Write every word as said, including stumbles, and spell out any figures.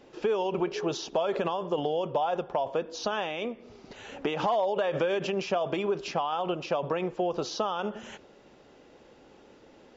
fulfilled which was spoken of the Lord by the prophet, saying, Behold, a virgin shall be with child, and shall bring forth a son,